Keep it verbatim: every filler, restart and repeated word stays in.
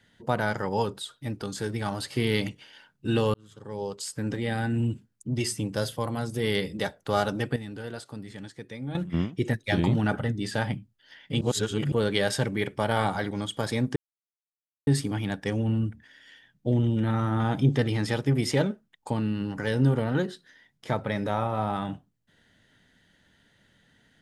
para robots. Entonces, digamos que los robots tendrían distintas formas de, de actuar dependiendo de las condiciones que tengan Ujú, y tendrían como sí. un aprendizaje. E incluso eso podría servir para algunos pacientes. Imagínate un, una inteligencia artificial con redes neuronales que aprenda